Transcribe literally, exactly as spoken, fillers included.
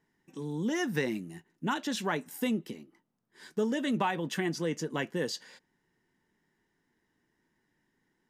living, not just right thinking. The Living Bible translates it like this: